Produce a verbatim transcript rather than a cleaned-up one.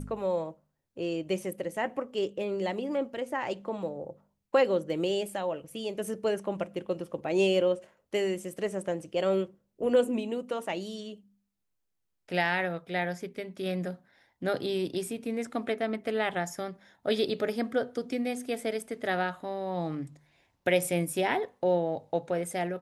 como eh, desestresar porque en la misma empresa hay como juegos de mesa o algo así, entonces puedes compartir con tus compañeros, te desestresas tan siquiera un- unos minutos ahí. Claro, claro, sí te entiendo. No, y, y sí tienes completamente la razón. Oye, y por ejemplo, ¿tú tienes que hacer este trabajo mm, presencial o, o puede ser algo